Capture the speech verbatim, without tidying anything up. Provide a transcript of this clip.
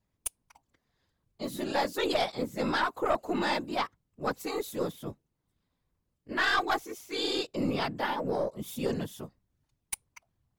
Insulazo ye nsema krokuma bia wotinsuo so na wasisi nnuadan wo nsuo no so